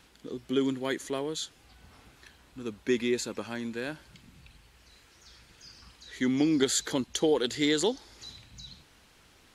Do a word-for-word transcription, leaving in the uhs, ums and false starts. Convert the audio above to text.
Little blue and white flowers. Another big acer behind there. Humongous contorted hazel.